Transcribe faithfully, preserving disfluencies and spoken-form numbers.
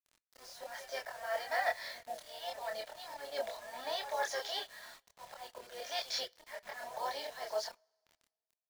स्वास्थ्यका बारेमा के भने पनि मैले भन्नै पर्छ कि तपाईको बेडले ठिकठाक काम गरिरहेको छ।